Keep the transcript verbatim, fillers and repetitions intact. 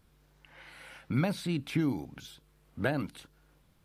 Messy tubes, bent,